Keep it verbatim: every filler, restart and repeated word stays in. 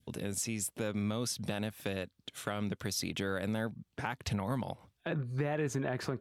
and sees the most benefit from the procedure, and they're back to normal? Uh, that is an excellent